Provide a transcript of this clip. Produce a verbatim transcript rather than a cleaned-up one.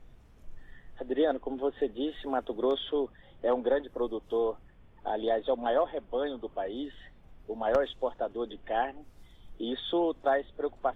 Adriano, como você disse, Mato Grosso é um grande produtor, aliás, é o maior rebanho do país, o maior exportador de carne, e isso traz preocupação